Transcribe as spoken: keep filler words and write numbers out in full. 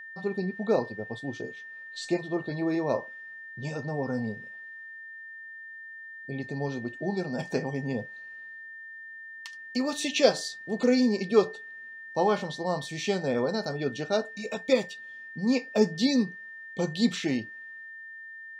только не пугал тебя, послушаешь, с кем ты только не воевал, ни одного ранения. Или ты, может быть, умер на этой войне. И вот сейчас в Украине идет, по вашим словам, священная война, там идет джихад, и опять ни один погибший